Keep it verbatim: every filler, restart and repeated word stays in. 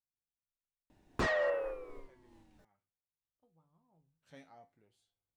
Oh, wow. Geen A plus.